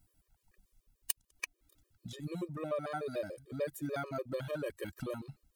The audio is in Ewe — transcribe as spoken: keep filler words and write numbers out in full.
Dzinublɔla le ɣleti la megbe hele keklẽm.